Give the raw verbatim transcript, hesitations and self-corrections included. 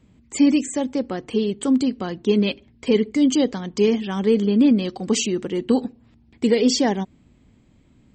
Tserik sarte pa thei chomtik pa gene ther kyunje tang de rang re lene ne kongpo shiyu paredu. Diga Asia rang